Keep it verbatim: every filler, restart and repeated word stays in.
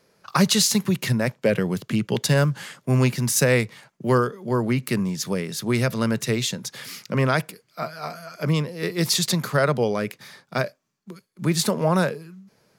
I just think we connect better with people, Tim, when we can say we're we're weak in these ways. We have limitations. I mean, I, I, I mean, it's just incredible. Like, I, we just don't want to